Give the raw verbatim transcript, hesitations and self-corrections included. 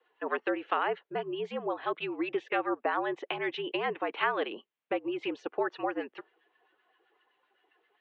Over thirty-five, magnesium will help you rediscover balance, energy, and vitality. Magnesium supports more than th-